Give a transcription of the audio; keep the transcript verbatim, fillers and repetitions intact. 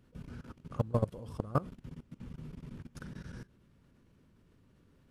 أمراض أخرى.